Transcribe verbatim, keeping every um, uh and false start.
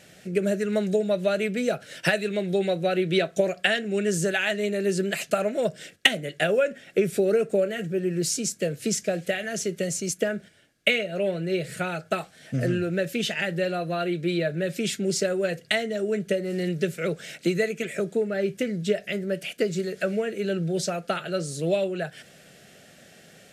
هذه المنظومة الضريبية، هذه المنظومة الضريبية قرآن منزل علينا لازم نحترموه. آن الأوان il faut reconnaître que le système fiscal تاعنا c'est un système ايروني خاطئ، ما فيش عداله ضريبيه، ما فيش مساواه، انا وانت ندفعوا. لذلك الحكومه تلجا عندما تحتاج الى الاموال الى البسطاء، على الزواوله.